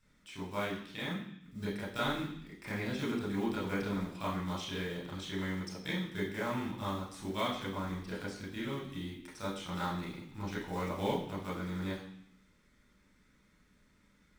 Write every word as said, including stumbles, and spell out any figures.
התשובה היא כן, בקטן, כנראה שבתדירות הרבה יותר נמוכה ממה שאנשים היו מצפים, וגם הצורה שבה אני מתייחס לדילוד היא קצת שונה ממה שקורה לרוב, אבל אני מניח